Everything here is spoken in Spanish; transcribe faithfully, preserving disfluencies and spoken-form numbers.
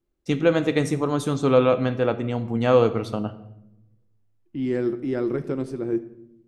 Simplemente que esa información solamente la tenía un puñado de personas. Y, el, y al resto no se las...